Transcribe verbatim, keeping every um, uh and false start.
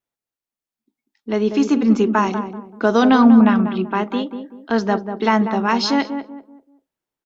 L'edifici principal, que dóna a un ampli pati, és de planta baixa